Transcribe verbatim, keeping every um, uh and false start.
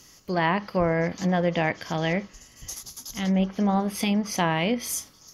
black or another dark color and make them all the same size.